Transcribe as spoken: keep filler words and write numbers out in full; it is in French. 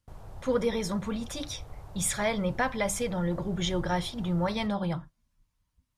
Pour des raisons politiques, Israël n'est pas placé dans le groupe géographique du Moyen-Orient.